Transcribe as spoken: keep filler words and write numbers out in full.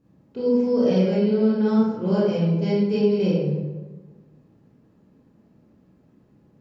Tu Fu Avenue, North Road and Genting Lane